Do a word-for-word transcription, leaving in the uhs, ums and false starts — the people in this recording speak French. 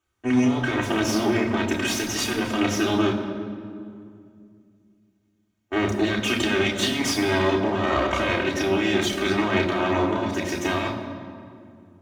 Moins que la fin de la saison un, quoi. T'es plus satisfait de la fin de la saison deux. Hum, Il y a le truc avec Jinx, mais euh, bon, euh, après, les théories, euh, supposément, elle est pas vraiment morte, et cetera.